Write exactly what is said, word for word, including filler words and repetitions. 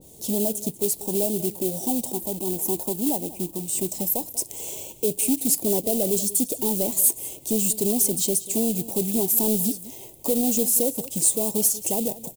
kilomètres qui pose problème dès qu'on rentre en fait dans les centres-villes avec une pollution très forte. Et puis tout ce qu'on appelle la logistique inverse, qui est justement cette gestion du produit en fin de vie. Comment je fais pour qu'il soit recyclable, pour